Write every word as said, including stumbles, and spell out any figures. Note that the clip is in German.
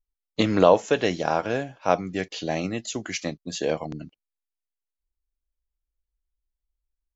Im Laufe der Jahre haben wir kleine Zugeständnisse errungen.